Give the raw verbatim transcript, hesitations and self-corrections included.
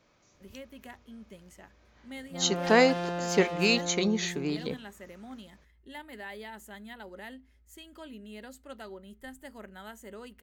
Читает Сергей Чанишвили.